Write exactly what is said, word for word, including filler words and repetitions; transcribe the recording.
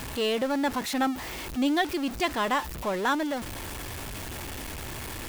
കേടുവന്ന ഭക്ഷണം നിങ്ങൾക്ക് വിറ്റ കട കൊള്ളാമല്ലോ.